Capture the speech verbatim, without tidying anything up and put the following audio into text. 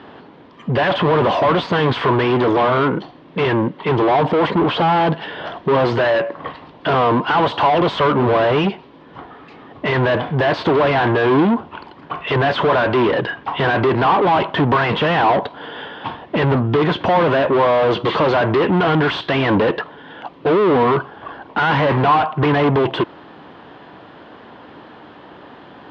that's one of the hardest things for me to learn in, in the law enforcement side, was that um, I was taught a certain way, and that that's the way I knew, and that's what I did. And I did not like to branch out, and the biggest part of that was because I didn't understand it, or I had not been able to